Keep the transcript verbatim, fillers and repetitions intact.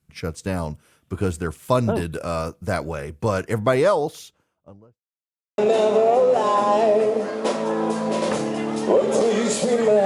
shuts down because they're funded oh. uh, that way. But everybody else, unless never lie. Well, please remember.